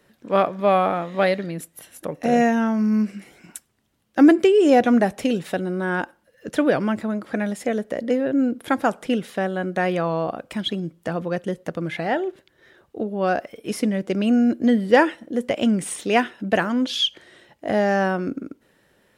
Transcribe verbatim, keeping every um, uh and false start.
Vad, vad, vad är du minst stolt över? Um, ja, men det är de där tillfällena, tror jag, man kan generalisera lite. Det är framförallt tillfällen där jag kanske inte har vågat lita på mig själv. Och i synnerhet i min nya, lite ängsliga bransch. Um,